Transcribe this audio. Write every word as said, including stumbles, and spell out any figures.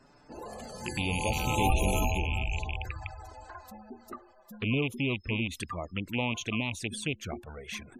The investigation begins. The Millfield Police Department launched a massive search operation